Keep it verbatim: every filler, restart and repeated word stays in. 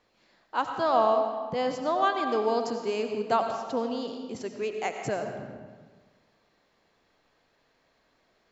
After all, there is no one in the world today who doubts Tony is a great actor.